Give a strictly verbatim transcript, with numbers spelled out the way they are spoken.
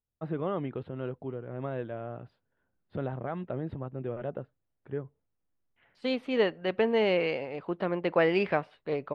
Más económicos son los coolers, además de las... Son las RAM, también son bastante baratas, creo. Sí, sí, de- depende eh, justamente cuál elijas. Eh,